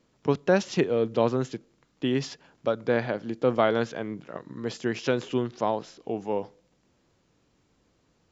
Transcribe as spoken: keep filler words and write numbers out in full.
protests hit a dozen cities but there have little violence and demonstrations soon over